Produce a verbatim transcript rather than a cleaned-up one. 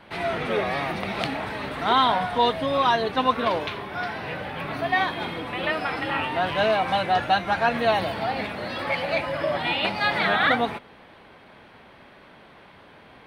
Ah, coach అది ఎట్లా మొక్కినావు మరి దాని ప్రకారం చేయాలి ఎట్లా మొక్క